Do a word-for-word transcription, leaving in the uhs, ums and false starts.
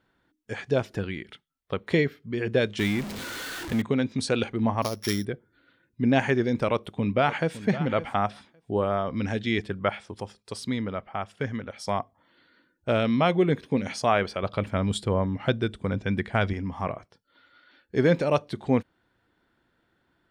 إحداث تغيير. طيب كيف؟ بإعداد جيد، أن يكون أنت مسلح بمهارات جيدة من ناحية إذا أنت أردت تكون باحث، فهم الأبحاث ومنهجية البحث وتصميم الأبحاث، فهم الإحصاء. ما أقول لك تكون إحصائي، بس على الأقل على مستوى محدد تكون أنت عندك هذه المهارات. إذا أنت أردت تكون